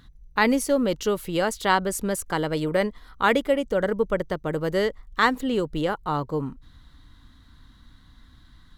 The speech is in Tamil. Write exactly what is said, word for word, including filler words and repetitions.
அனிசோமெட்ரோபியா ஸ்ட்ராபிஸ்மஸ் கலவையுடன் அடிக்கடி தொடர்புபடுத்தப்படுவது ஆம்ப்லியோபியா ஆகும்.